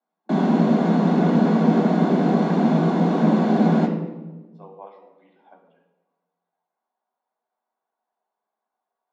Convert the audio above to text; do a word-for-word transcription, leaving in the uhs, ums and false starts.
Zauważył Will Henry.